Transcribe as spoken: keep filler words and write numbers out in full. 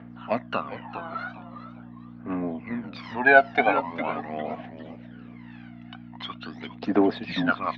あったの？うん。それやってからもうあのちょっと軌道しなくなっ